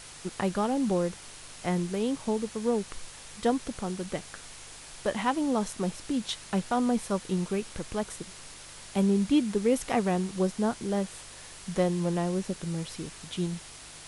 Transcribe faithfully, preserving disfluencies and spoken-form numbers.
I got on board, and laying hold of a rope, jumped upon the deck. But having lost my speech, I found myself in great perplexity, and indeed the risk I ran was not less than when I was at the mercy of the genie.